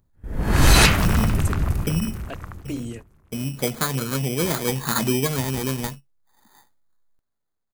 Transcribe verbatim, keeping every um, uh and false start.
ปีผมผมพลาดหนังผมก็อยากไปหาดูบ้างแล้วในเรื่องนี้